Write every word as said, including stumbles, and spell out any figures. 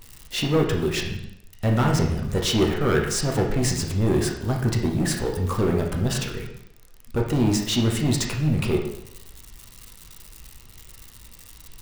She wrote to Lucian, advising him that she had heard several pieces of news likely to be useful in clearing up the mystery, but these she refused to communicate.